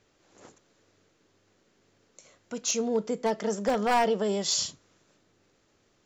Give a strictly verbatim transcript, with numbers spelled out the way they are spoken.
почему ты так разговариваешь